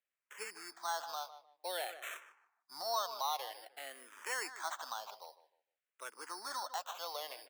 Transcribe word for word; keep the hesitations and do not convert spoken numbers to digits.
K D Plasma, or X. More modern and very customizable, but with a little extra learning.